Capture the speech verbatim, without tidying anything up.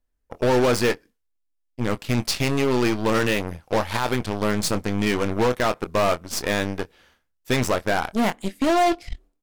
Or was it, you know, continually learning or having to learn something new and work out the bugs and things like that? Yeah, I feel like